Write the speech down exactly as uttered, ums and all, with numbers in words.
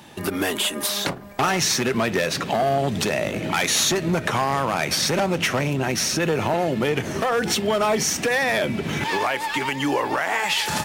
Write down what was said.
Dimensions. I sit at my desk all day. I sit in the car, I sit on the train, I sit at home. It hurts when I stand. Life giving you a rash?